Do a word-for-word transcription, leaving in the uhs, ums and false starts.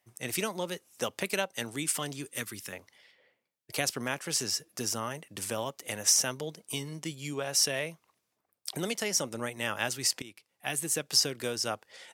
And if you don't love it, they'll pick it up and refund you everything. The Casper mattress is designed, developed, and assembled in the U S A. And let me tell you something right now, as we speak, as this episode goes up,